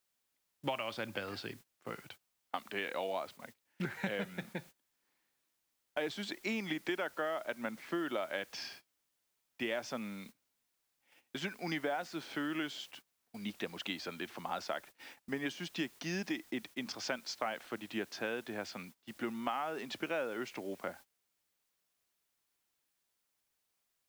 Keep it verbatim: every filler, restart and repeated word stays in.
Hvor der også er en badescene, for øvrigt. Jamen, det overrasker mig ikke. øhm, og jeg synes egentlig, det der gør, at man føler, at det er sådan... Jeg synes, universet føles... Unikt er måske sådan lidt for meget sagt. Men jeg synes, de har givet det et interessant strejf, fordi de har taget det her sådan... De er blevet meget inspireret af Østeuropa.